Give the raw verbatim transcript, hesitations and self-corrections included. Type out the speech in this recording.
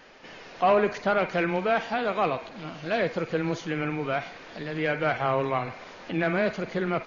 قولك ترك المباح هذا غلط، لا يترك المسلم المباح الذي أباحه الله، إنما يترك المكروه.